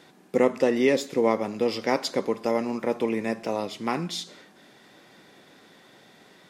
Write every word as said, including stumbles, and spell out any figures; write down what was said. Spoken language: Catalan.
Prop d'allí es trobaven dos gats que portaven un ratolinet a les mans.